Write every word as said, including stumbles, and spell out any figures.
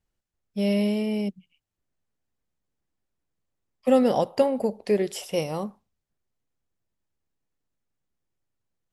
예. 그러면 어떤 곡들을 치세요?